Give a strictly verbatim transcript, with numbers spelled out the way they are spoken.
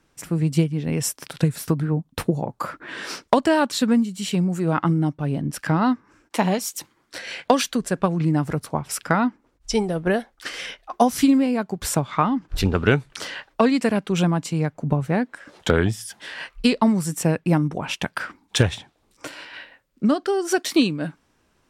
wiedzieli, że jest tutaj w studiu tłok. O teatrze będzie dzisiaj mówiła Anna Pajęcka. Cześć. O sztuce Paulina Wrocławska. Dzień dobry. O filmie Jakub Socha. Dzień dobry. O literaturze Maciej Jakubowiak. Cześć. I o muzyce Jan Błaszczak. Cześć. No to zacznijmy.